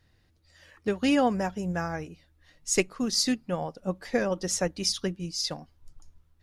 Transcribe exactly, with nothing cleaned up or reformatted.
Le río Mari Mari s'écoule sud-nord au cœur de sa distribution.